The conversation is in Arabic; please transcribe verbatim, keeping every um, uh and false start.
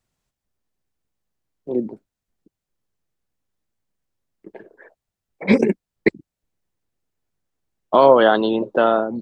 جدا. اه يعني انت